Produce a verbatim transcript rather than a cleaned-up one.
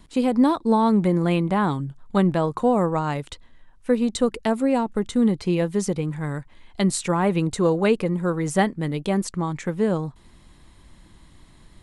She had not long been lain down when Belcour arrived, for he took every opportunity of visiting her and striving to awaken her resentment against Montraville.